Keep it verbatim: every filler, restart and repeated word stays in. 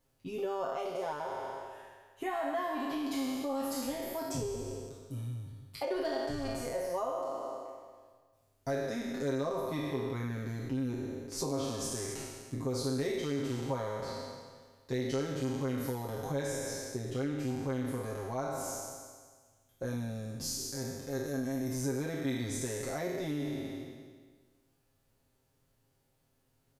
You know, and uh, yeah, now we're getting to go to level fourteen. Mm-hmm. And we're gonna do it as well. I think a lot of people, Brendan, they do so much mistake because when they join Viewpoint, they join Viewpoint for the quests, they join Viewpoint for the rewards, and and, and and it is a very big mistake. I think